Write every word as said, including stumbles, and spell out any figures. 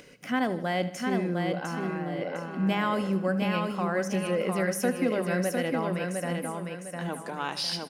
kind of led to, kind of led to uh, now you working now in cars? Does it, is there a circular moment that it all makes sense? It all makes sense? Oh gosh. Oh